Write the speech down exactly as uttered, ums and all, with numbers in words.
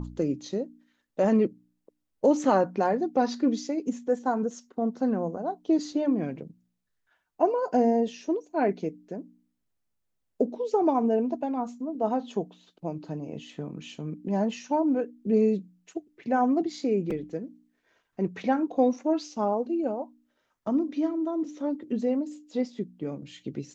hafta içi. Ve hani o saatlerde başka bir şey istesem de spontane olarak yaşayamıyorum. Ama e, şunu fark ettim. Okul zamanlarımda ben aslında daha çok spontane yaşıyormuşum. Yani şu an böyle, e, çok planlı bir şeye girdim. Hani plan konfor sağlıyor ama bir yandan da sanki üzerime stres yüklüyormuş gibi